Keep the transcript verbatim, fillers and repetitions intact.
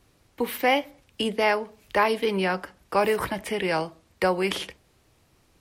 Bwffe, iddew, dau finiog, goruwch naturiol, dowyllt.